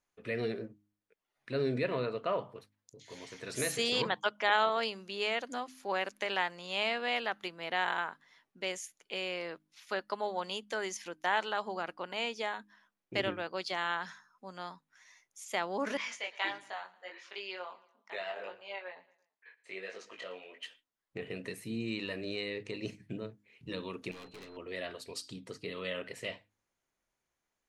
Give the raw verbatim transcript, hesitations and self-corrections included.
Pleno, pleno invierno te ha tocado, pues, como hace tres meses, Sí, me ha ¿no? tocado invierno, fuerte la nieve. La primera vez eh, fue como bonito disfrutarla, jugar con ella, pero Ujú. luego ya uno se aburre, se cansa del frío, caminar con Claro, nieve. sí, de eso he escuchado mucho. La gente, sí, la nieve, qué lindo. Y luego que no quiere volver a los mosquitos, quiere volver a lo que sea.